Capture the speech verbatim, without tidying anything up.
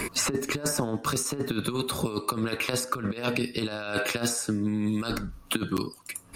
Cette classe en précède d'autres comme la classe Kolberg et la classe Magdebourg.